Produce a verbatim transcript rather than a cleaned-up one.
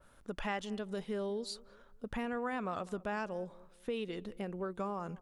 The pageant of the hills, the panorama of the battle, faded and were gone.